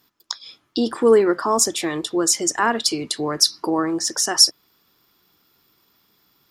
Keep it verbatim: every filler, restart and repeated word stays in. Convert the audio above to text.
Equally recalcitrant was his attitude towards Goring's successor.